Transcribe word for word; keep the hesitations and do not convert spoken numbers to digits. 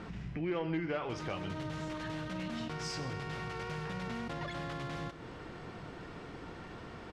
We all knew that was coming. Son.